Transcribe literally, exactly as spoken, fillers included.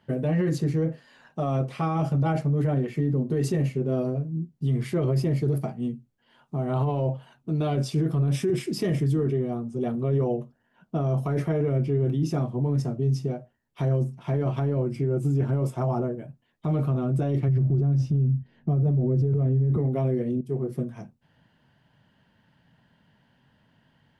但是其实，呃，它很大程度上也是一种对现实的影射和现实的反应啊。然后，那其实可能是是现实就是这个样子，两个有呃怀揣着这个理想和梦想，并且还有还有还有这个自己很有才华的人，他们可能在一开始互相吸引，然后在某个阶段因为各种各样的原因就会分开。